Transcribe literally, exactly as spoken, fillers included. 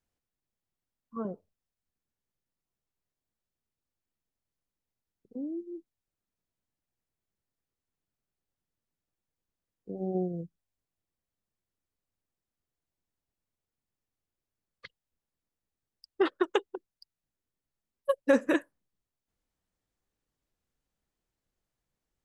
はい。うん。おー。